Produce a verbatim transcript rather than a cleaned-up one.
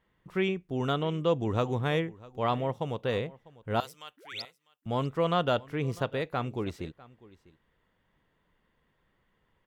শ্ৰী পূৰ্ণানন্দ বুঢ়াগোহাঁইৰ পৰামৰ্শ মতে ৰাজমাতৃয়ে মন্ত্ৰণা দাত্ৰী হিচাপে কাম কৰিছিল।